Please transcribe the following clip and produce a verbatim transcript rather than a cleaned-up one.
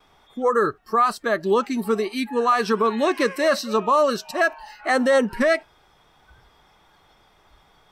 quarter prospect looking for the equalizer, but look at this as the ball is tipped and then picked.